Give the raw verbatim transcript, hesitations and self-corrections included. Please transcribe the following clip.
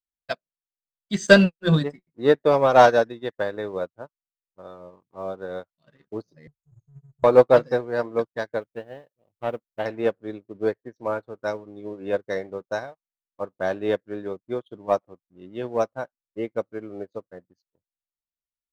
तब किस सन में हुई ये थी? ये तो हमारा आज़ादी के पहले हुआ था। अ, और अरे उस बाप रे! फ़ॉलो याद करते है। हुए हम लोग क्या करते हैं, हर पहली अप्रैल को जो इकतीस मार्च होता है वो न्यू ईयर का एंड होता है और पहली अप्रैल जो होती है वो शुरुआत होती है। ये हुआ था एक अप्रैल उन्नीस सौ पैंतीस को।